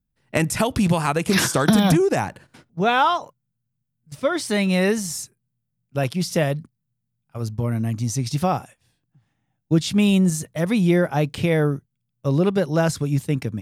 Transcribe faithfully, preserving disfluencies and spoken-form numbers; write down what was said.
and tell people how they can start to do that? Well, the first thing is, like you said, I was born in nineteen sixty-five, which means every year I care a little bit less what you think of me.